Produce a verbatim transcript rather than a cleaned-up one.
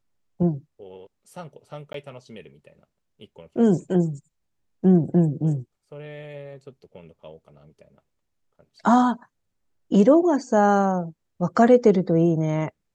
うん、こうさんこさんかい楽しめるみたいないっこのキャラクター、うんうんうんうん、それちょっと今度買おうかなみたいな感じ。あ、色がさ分かれてるといいね。